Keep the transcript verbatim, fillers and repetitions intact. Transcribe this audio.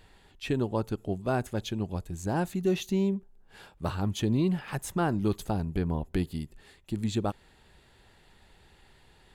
چه نقاط قوت و چه نقاط ضعفی داشتیم و همچنین حتما لطفاً به ما بگید که ویژه